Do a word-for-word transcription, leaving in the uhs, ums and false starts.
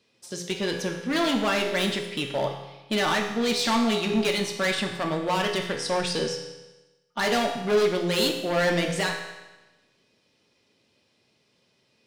Just because it's a really wide range of people. You know, I believe strongly you can get inspiration from a lot of different sources. I don't really relate or am exact